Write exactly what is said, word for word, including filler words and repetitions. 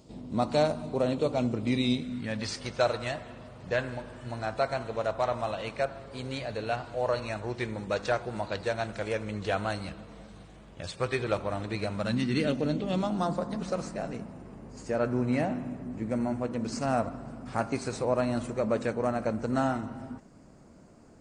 Maka Quran itu akan berdiri ya di sekitarnya dan mengatakan kepada para malaikat, ini adalah orang yang rutin membacaku, maka jangan kalian menjamahnya. Ya seperti itulah kurang lebih gambarannya. Jadi Al-Quran itu memang manfaatnya besar sekali. Secara dunia juga manfaatnya besar. Hati seseorang yang suka baca Quran akan tenang.